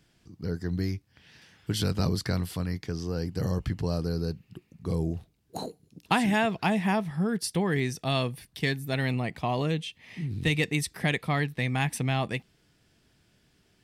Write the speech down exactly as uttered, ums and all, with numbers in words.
there can be, which I thought was kind of funny because like there are people out there that go. I have I have heard stories of kids that are in like college. Mm. They get these credit cards, they max them out, they